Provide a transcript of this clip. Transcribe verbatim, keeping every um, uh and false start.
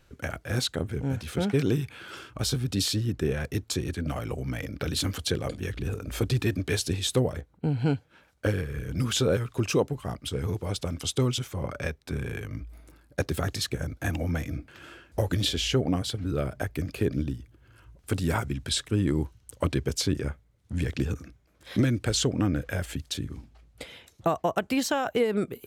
er Asger, hvem mm-hmm. er de forskellige, og så vil de sige, at det er et til et en nøgleroman, der ligesom fortæller om virkeligheden, fordi det er den bedste historie. Mm-hmm. Øh, nu sidder jeg jo et kulturprogram, så jeg håber også, der er en forståelse for, at, øh, at det faktisk er en, er en roman. Organisationer og så videre er genkendelige, fordi jeg vil beskrive og debattere virkeligheden. Men personerne er fiktive. Og, og, og det er så øh,